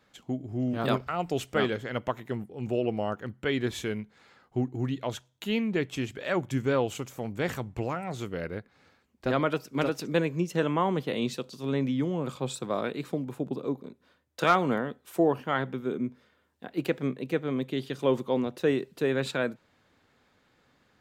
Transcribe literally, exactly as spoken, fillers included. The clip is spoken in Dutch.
Hoe, hoe ja. een aantal spelers, ja. en dan pak ik een, een Wollemark, een Pedersen, hoe, hoe die als kindertjes bij elk duel soort van weggeblazen werden. Dat, ja, maar, dat, maar dat... dat ben ik niet helemaal met je eens, dat het alleen die jongere gasten waren. Ik vond bijvoorbeeld ook Trauner, vorig jaar hebben we hem, ja, ik heb hem, ik heb hem een keertje geloof ik al na twee, twee wedstrijden